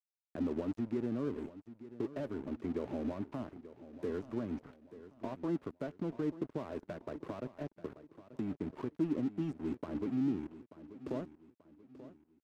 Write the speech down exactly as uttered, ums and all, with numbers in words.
And the ones who get in early, so everyone can go home on time. There's Grainger, offering professional-grade supplies backed by product experts, so you can quickly and easily find what you need. Plus,